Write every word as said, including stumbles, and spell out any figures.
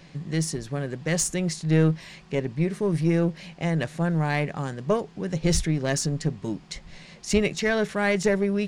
This is one of the best things to do. Get a beautiful view and a fun ride on the boat with a history lesson to boot. Scenic Chairlift rides every week.